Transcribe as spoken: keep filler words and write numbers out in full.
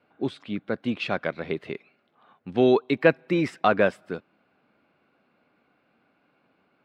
उसकी प्रतीक्षा कर रहे थे। वो इकतीस अगस्त